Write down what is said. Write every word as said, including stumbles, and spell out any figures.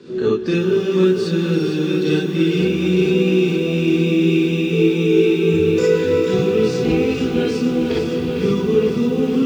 Kau teman sejati, tulus ikhlas luhur